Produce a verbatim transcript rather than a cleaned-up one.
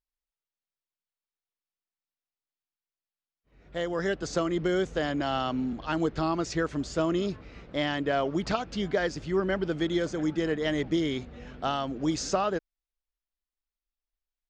Hey, we're here at the Sony booth, and um, I'm with Thomas here from Sony, and uh, we talked to you guys. If you remember the videos that we did at N A B, um, we saw that